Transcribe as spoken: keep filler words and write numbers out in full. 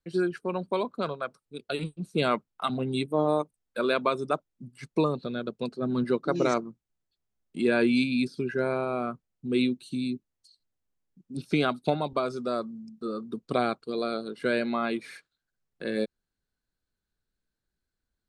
eles foram colocando, né? Porque, aí, enfim, a, a maniva, ela é a base da, de planta, né? Da planta da mandioca Isso. brava. E aí isso já meio que, enfim, a, como a base da, da- do prato, ela já é mais